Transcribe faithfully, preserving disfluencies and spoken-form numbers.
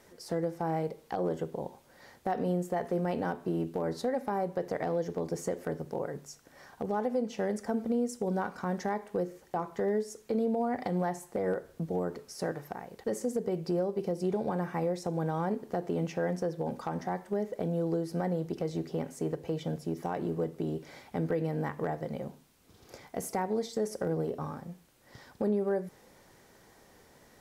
certified eligible. That means that they might not be board certified, but they're eligible to sit for the boards. A lot of insurance companies will not contract with doctors anymore unless they're board certified. This is a big deal because you don't want to hire someone on that the insurances won't contract with and you lose money because you can't see the patients you thought you would be and bring in that revenue. Establish this early on. When you rev